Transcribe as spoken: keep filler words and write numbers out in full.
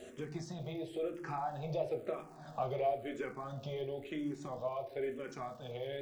जो किसी भी सूरत खा नहीं जा सकता। अगर आप भी जापान की अनोखी सौगात खरीदना चाहते हैं